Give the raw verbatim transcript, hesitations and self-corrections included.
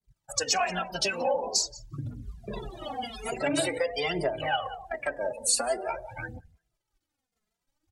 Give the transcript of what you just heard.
to join up the two holes. You can stick at the end of it. No. I cut the side out.